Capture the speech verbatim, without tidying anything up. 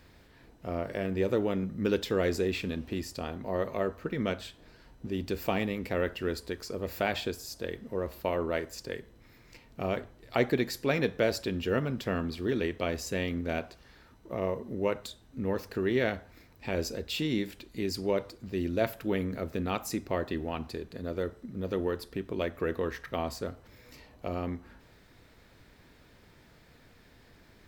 uh, and the other one, militarization in peacetime, are, are pretty much the defining characteristics of a fascist state or a far-right state. Uh, I could explain it best in German terms, really, by saying that uh, what North Korea has achieved is what the left wing of the Nazi Party wanted. In other, in other words, people like Gregor Strasser. Um,